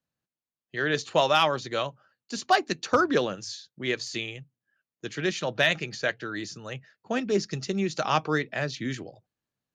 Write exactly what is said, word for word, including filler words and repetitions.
Here it is twelve hours ago. Despite the turbulence we have seen, the traditional banking sector recently, Coinbase continues to operate as usual.